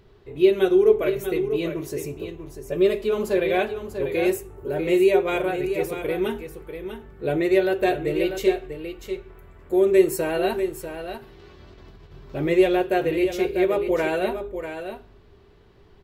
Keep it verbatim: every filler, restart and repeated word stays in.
bien maduro para bien que esté bien dulcecito. bien dulcecito. También aquí vamos a agregar, aquí vamos a agregar lo que es la media barra, media de, queso barra crema, de queso crema, la media lata, la media de, leche lata de leche condensada, condensada la media lata de, media leche, lata evaporada, de leche evaporada,